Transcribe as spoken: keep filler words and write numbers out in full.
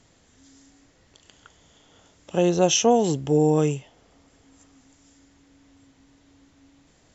произошел сбой